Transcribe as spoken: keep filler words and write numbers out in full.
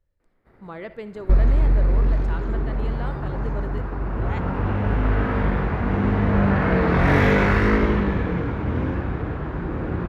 மழை பெஞ்ச உடனே அந்த ரோட்ல சாக்கடை தண்ணியெல்லாம் கலந்து வருது.